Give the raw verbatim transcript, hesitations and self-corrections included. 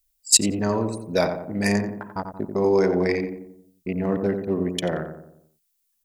She knows that men have to go away in order to return.